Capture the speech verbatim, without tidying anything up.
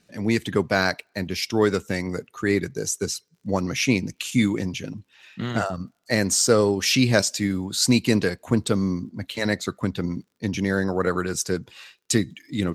And we have to go back and destroy the thing that created this, this one machine, the Q engine. Mm. Um, and so she has to sneak into quantum mechanics or quantum engineering or whatever it is to, to, you know,